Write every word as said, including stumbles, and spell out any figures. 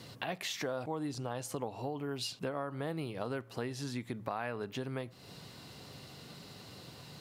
Extra for these nice little holders, there are many other places you could buy legitimate